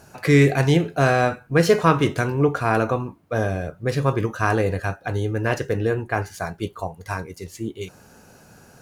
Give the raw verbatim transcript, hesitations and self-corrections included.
คืออันนี้เอ่อไม่ใช่ความผิดทั้งลูกค้าแล้วก็เอ่อไม่ใช่ความผิดลูกค้าเลยนะครับอันนี้มันน่าจะเป็นเรื่องการสื่อสารผิดของทางเอเจนซีเอง